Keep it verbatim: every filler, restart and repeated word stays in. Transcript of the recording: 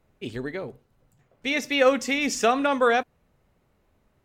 Hey, here we go. B S B O T, some number episode.